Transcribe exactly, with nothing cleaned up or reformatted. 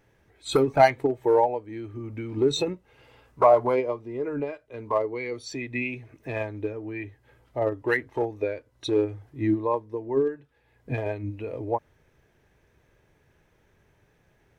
So thankful for all of you who do listen by way of the internet and by way of C D, and uh, we are grateful that uh, you love the Word and uh, want